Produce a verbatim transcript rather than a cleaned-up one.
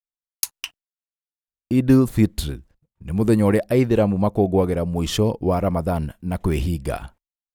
Idul Fitr nĩ mũthenya ũrĩa Aithĩramu makũngũagĩra mũico wa Ramadhan na kwĩhinga.